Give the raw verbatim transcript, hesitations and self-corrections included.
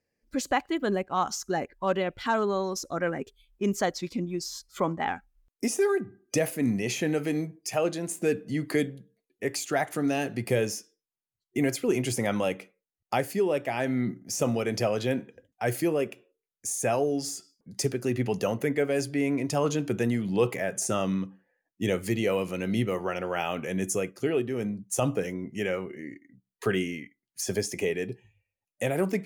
perspective and like ask like, are there parallels? Are there like insights we can use from there? Is there a definition of intelligence that you could extract from that? Because, you know, it's really interesting. I'm like, I feel like I'm somewhat intelligent. I feel like cells typically people don't think of as being intelligent, but then you look at some, you know, video of an amoeba running around and it's like clearly doing something, you know, pretty sophisticated. And I don't think